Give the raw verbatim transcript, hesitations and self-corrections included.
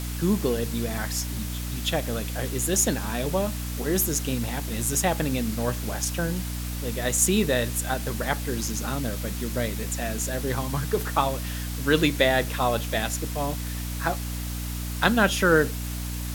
Google it, you ask, you, you check, like, is this in Iowa? Where is this game happening? Is this happening in Northwestern? Like, I see that it's at the Raptors is on there, but you're right. It has every hallmark of college, really bad college basketball. How, I'm not sure